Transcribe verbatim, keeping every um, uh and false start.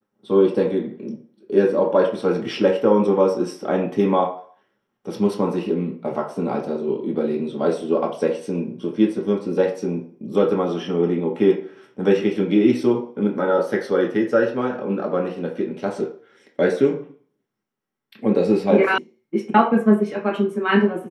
So, ich denke, jetzt auch beispielsweise Geschlechter und sowas ist ein Thema, das muss man sich im Erwachsenenalter so überlegen. So weißt du, so ab sechzehn, so vierzehn, fünfzehn, sechzehn sollte man sich schon überlegen, okay, in welche Richtung gehe ich so mit meiner Sexualität, sag ich mal, und aber nicht in der vierten Klasse. Weißt du? Und das ist halt, Ja, ich glaube, das, was ich auch gerade schon zu meinte, was